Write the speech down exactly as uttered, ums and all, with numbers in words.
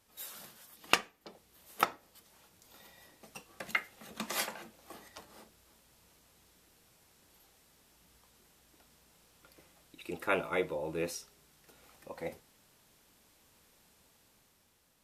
You can kind of eyeball this. Okay.